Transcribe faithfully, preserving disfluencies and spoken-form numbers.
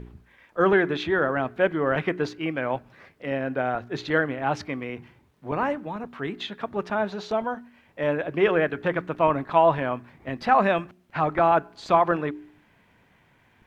Earlier this year, around February, I get this email, and uh, it's Jeremy asking me, would I want to preach a couple of times this summer? And immediately I had to pick up the phone and call him and tell him how God sovereignly